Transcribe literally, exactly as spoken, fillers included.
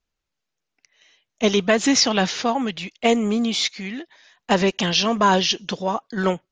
Elle est basée sur la forme du N minuscule avec un jambage droit long.